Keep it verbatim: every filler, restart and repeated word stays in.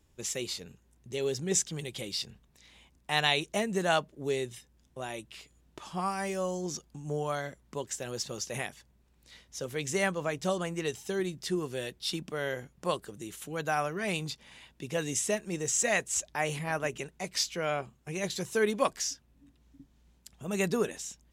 conversation. There was miscommunication. And I ended up with like piles more books than I was supposed to have. So, for example, if I told him I needed thirty-two of a cheaper book of the four dollar range, because he sent me the sets, I had like an extra, like an extra thirty books. What am I going to do with this?